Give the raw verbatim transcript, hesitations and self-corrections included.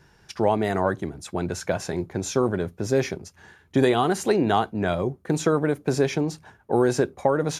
straw man arguments when discussing conservative positions. Do they honestly not know conservative positions, or is it part of a